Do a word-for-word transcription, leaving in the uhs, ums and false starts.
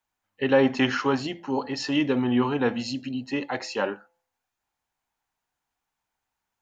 Elle a été choisie pour essayer d'améliorer la visibilité axiale.